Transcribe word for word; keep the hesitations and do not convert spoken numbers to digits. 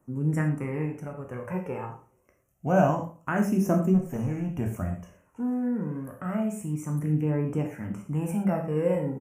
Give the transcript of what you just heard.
문장들 들어보도록 할게요. Well, I see something very different. 음, I see something very different. 내 생각은